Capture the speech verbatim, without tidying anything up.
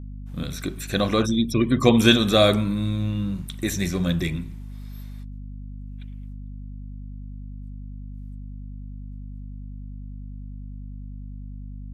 Es gibt, ich kenne auch Leute, die zurückgekommen sind und sagen, "Mm, ist nicht so mein Ding."